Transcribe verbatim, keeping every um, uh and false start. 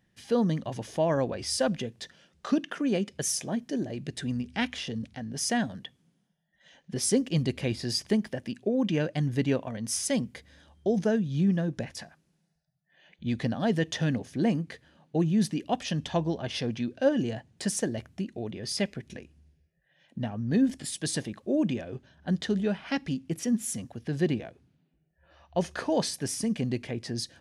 Filming of a faraway subject could create a slight delay between the action and the sound. The sync indicators think that the audio and video are in sync, although you know better. You can either turn off link or use the option toggle I showed you earlier to select the audio separately. Now move the specific audio until you're happy it's in sync with the video. Of course, the sync indicators